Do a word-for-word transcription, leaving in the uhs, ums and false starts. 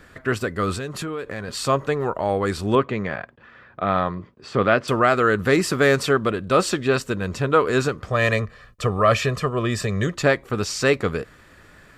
factors that goes into it, and it's something we're always looking at. Um, so that's a rather evasive answer, but it does suggest that Nintendo isn't planning to rush into releasing new tech for the sake of it.